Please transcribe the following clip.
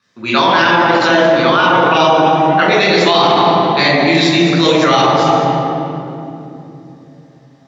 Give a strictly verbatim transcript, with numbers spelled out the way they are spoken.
We don't have a recession, we don't have a problem, everything is fine, and you just need to close your eyes.